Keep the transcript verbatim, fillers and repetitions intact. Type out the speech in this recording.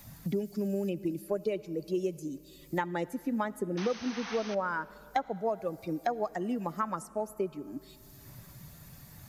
dunkunu ne penifo de adwumade yedi na Matifi Mantem no mabun dodo no a ekobodom pim ewo Ali Muhammad Sports Stadium